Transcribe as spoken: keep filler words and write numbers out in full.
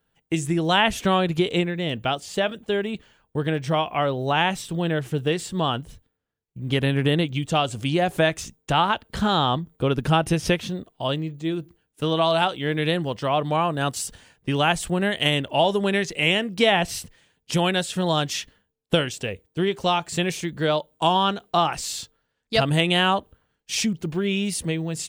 is the last drawing to get entered in. About seven thirty, we're going to draw our last winner for this month. You can get entered in at utahs v f x dot com. Go to the contest section. All you need to do, fill it all out. You're entered in. We'll draw tomorrow, announce the last winner, and all the winners and guests join us for lunch Thursday, three o'clock, Center Street Grill, on us. Yep. Come hang out, shoot the breeze, maybe win